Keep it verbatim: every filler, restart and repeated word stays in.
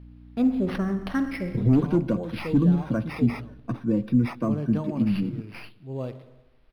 in his own country. We hoorden dat verschillende fracties afwijkende standpunten innemen.